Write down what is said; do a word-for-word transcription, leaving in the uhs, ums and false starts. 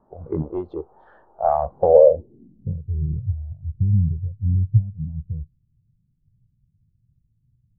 in Egypt uh, for the uh, human development report and also